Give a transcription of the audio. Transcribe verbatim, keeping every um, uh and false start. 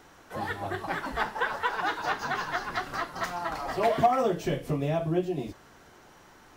It's an old parlor trick from the Aborigines.